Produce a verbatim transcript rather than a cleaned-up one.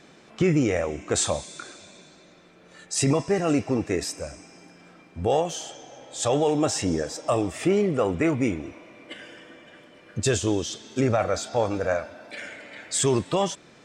Qui dieu que soc? Simó Pere li contesta: vos sou el Messies, el fill del Déu viu. Jesús li va respondre: sortós